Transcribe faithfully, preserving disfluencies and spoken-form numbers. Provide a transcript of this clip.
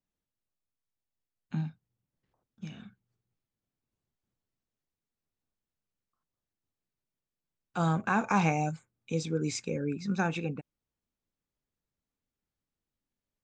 Mm, yeah. Um, I I have. It's really scary. Sometimes you can